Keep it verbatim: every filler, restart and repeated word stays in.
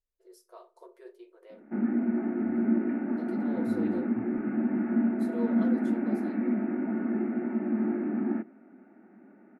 ですか、コンピューティングで。だけど、そういうの、それをある中華さん